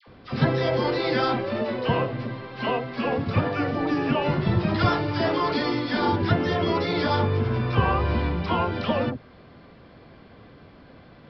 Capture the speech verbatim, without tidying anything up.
Candemonia, no, no, no, Candemonia, Candemonia, Candemonia, no, no, no.